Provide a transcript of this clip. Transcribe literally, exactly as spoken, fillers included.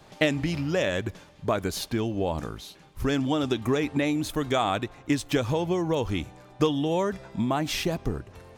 and be led by the still waters. Friend, one of the great names for God is Jehovah Rohi, the Lord my shepherd.